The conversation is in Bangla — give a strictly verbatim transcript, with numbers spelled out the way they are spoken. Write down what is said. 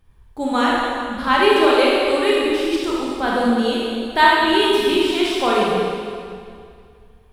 কুমার ভারী জলের তড়িৎ বিশিষ্ট উৎপাদন নিয়ে তার পিএইচডি শেষ করেন।